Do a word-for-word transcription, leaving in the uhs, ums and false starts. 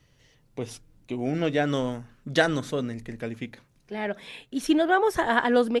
pues que uno ya no, ya no son el que califica. Claro. Y si nos vamos a, a los